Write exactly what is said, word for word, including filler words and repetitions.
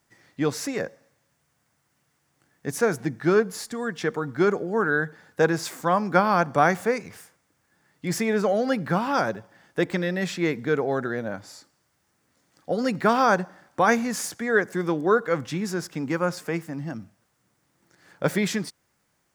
you'll see it. It says the good stewardship or good order that is from God by faith. You see, it is only God that can initiate good order in us. Only God, by His Spirit, through the work of Jesus, can give us faith in Him. Ephesians